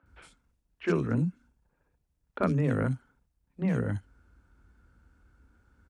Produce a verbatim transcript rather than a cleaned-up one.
Children, come nearer, nearer.